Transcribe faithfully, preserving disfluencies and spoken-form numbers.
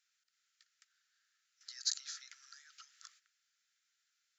детские фильмы на ютуб